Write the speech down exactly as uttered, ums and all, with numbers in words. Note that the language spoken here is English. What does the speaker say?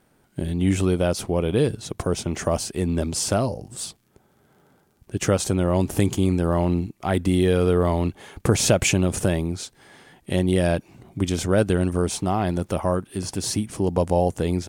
And usually that's what it is. A person trusts in themselves. They trust in their own thinking, their own idea, their own perception of things. And yet, we just read there in verse nine that the heart is deceitful above all things